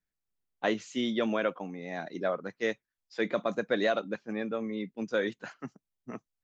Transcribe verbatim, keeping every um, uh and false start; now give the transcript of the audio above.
ahí sí yo muero con mi idea. Y la verdad es que soy capaz de pelear defendiendo mi punto de vista.